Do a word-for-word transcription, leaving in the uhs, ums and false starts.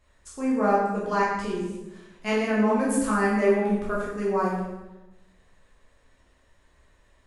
We rub the black teeth, and in a moment's time they will be perfectly white.